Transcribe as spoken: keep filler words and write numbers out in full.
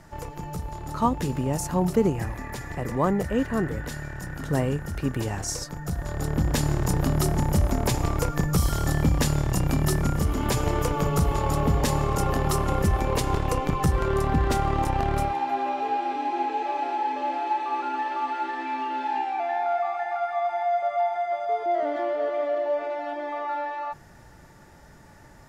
Call P B S Home Video at one eight hundred play P B S.